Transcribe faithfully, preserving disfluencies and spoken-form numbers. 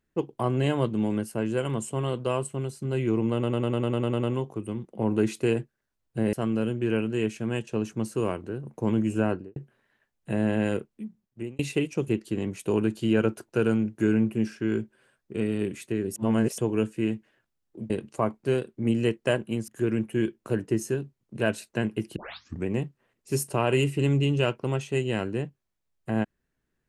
Çok anlayamadım o mesajları ama sonra daha sonrasında yorumlarını okudum. Orada işte e, insanların bir arada yaşamaya çalışması vardı. Konu güzeldi. E, Beni şey çok etkilemişti. Oradaki yaratıkların görüntüsü, e, işte normal fotoğrafi, e, farklı milletten ins görüntü kalitesi gerçekten etkiledi beni. Siz tarihi film deyince aklıma şey geldi.